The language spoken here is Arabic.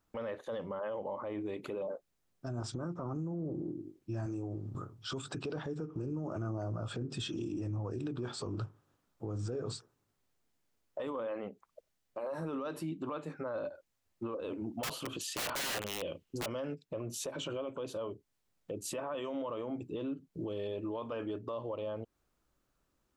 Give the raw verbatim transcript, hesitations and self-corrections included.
ما انا يتخانق معاهم او حاجه زي كده. انا سمعت عنه يعني، وشفت كده حتت منه، انا ما ما فهمتش ايه يعني، هو ايه اللي بيحصل ده؟ هو ازاي اصلا؟ ايوه يعني، يعني احنا دلوقتي دلوقتي احنا دلوقتي مصر في السياحه، يعني زمان كانت السياحه شغاله كويس قوي. كانت السياحه يوم ورا يوم بتقل والوضع بيتدهور يعني.